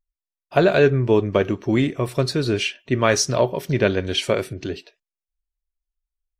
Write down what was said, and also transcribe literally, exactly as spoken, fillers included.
Alle Alben wurden bei Dupuis auf Französisch, die meisten auch auf Niederländisch veröffentlicht.